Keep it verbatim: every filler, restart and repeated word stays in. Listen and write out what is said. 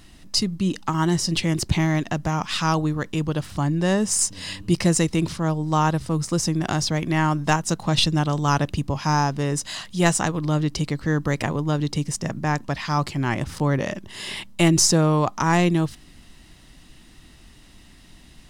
to be honest and transparent about how we were able to fund this, because I think for a lot of folks listening to us right now, that's a question that a lot of people have is, yes, I would love to take a career break. I would love to take a step back, but how can I afford it? And so I know